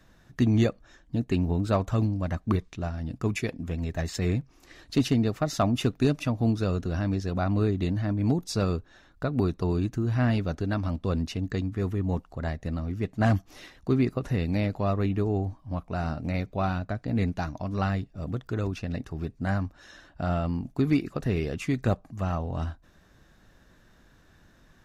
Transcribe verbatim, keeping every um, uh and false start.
kinh nghiệm, những tình huống giao thông và đặc biệt là những câu chuyện về nghề tài xế. Chương trình được phát sóng trực tiếp trong khung giờ từ hai mươi giờ ba mươi đến hai mươi mốt giờ các buổi tối thứ hai và thứ năm hàng tuần trên kênh vê o vê một của Đài Tiếng nói Việt Nam. Quý vị có thể nghe qua radio hoặc là nghe qua các cái nền tảng online ở bất cứ đâu trên lãnh thổ Việt Nam. À, quý vị có thể truy cập vào